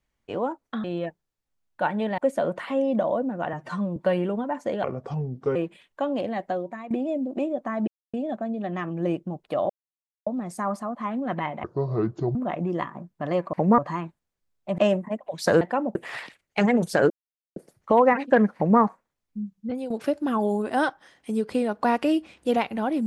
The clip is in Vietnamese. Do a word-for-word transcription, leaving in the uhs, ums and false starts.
kiểu á, Ờ, thì gọi như là cái sự thay đổi mà gọi là thần kỳ luôn á bác sĩ. Gọi là thần kỳ. Có nghĩa là từ tai biến, em biết là tai biến là coi như là nằm liệt một chỗ, mà sau sáu tháng là bà đã có thể chống gậy đi lại và leo cầu thang. Em em thấy có một sự có một em thấy một sự cố gắng kinh khủng không? nó như một phép màu vậy á. Thì nhiều khi là qua cái giai đoạn đó thì